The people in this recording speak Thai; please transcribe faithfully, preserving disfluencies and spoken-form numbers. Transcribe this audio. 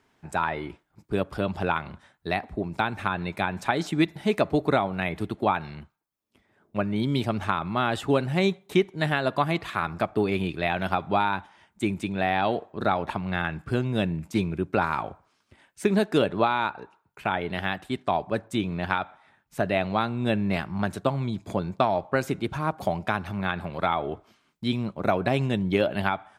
ใจเพื่อเพิ่มพลังและภูมิต้านทานในการใช้ชีวิตให้กับพวกเราในทุกๆวันวันนี้มีคำถามมาชวนให้คิดนะฮะแล้วก็ให้ถามกับตัวเองอีกแล้วนะครับว่าจริงๆแล้วเราทำงานเพื่อเงินจริงหรือเปล่าซึ่งถ้าเกิดว่าใครนะฮะที่ตอบว่าจริงนะครับแสดงว่าเงินเนี่ยมันจะต้องมีผลต่อประสิทธิภาพของการทำงานของเรายิ่งเราได้เงินเยอะนะครับ